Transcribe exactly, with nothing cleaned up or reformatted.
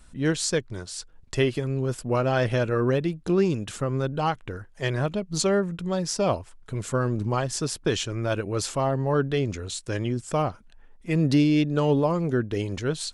Your sickness, taken with what I had already gleaned from the doctor and had observed myself, confirmed my suspicion that it was far more dangerous than you thought. Indeed, no longer dangerous,